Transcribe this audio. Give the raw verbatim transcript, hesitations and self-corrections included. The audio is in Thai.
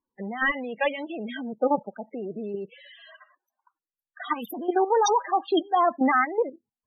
หน้านี้ก็ยังเห็นทำตัวปกติดีใครจะไม่รู้ว่าเราว่าเขาคิดแบบนั้น